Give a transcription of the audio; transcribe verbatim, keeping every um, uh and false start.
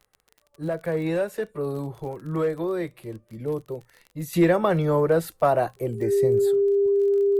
La caída se produjo luego de que el piloto hiciera maniobras para el descenso.